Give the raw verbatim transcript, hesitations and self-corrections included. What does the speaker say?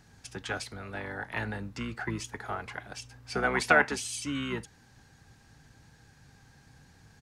adjustment layer and then decrease the contrast. So then we start to see it's